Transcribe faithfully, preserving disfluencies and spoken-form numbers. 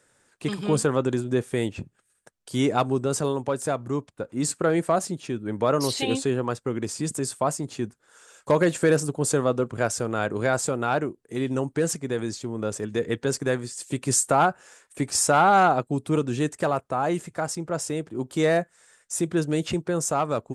O que que o Uhum. conservadorismo defende? Que a mudança ela não pode ser abrupta. Isso pra mim faz sentido. Embora eu não se- eu Sim. seja mais progressista, isso faz sentido. Qual que é a diferença do conservador pro reacionário? O reacionário, ele não pensa que deve existir mudança. Ele, de- ele pensa que deve fixar, fixar a cultura do jeito que ela tá e ficar assim pra sempre. O que é simplesmente impensável. A